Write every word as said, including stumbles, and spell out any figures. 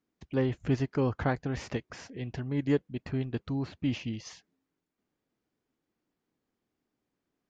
Display physical characteristics intermediate between the two species.